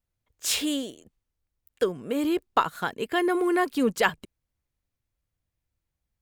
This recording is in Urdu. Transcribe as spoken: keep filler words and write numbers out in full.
چھی! تم میرے پاخانے کا نمونہ کیوں چاہتے